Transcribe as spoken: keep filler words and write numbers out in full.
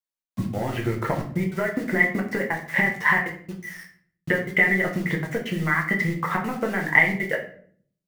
Bonjour, willkommen. Sie sollten vielleicht mal zuerst festhalten, dass ich gar nicht aus dem klassischen Marketing komme, sondern eigentlich